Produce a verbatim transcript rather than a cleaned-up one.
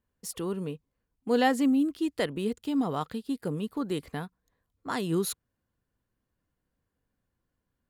store میں ملازمین کی تربیت کے مواقع کی کمی کو دیکھنا مایوس